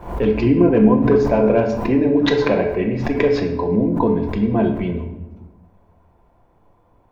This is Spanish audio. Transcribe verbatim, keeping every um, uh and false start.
El clima de Montes Tatras tiene muchas características en común con el clima alpino.